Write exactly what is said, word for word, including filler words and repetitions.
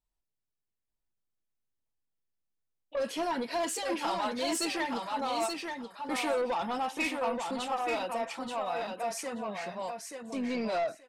我的天呐，你看到现场吗？你意思是你看到，意思是你看到，就是网上他非常出圈的，在出圈的在谢幕的时候，静静的